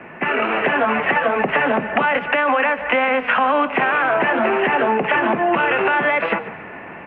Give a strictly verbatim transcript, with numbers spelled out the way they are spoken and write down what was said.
Tell them, tell them, tell them, tell them why it's been with us this whole time. Tell them, tell them, tell them what if I let you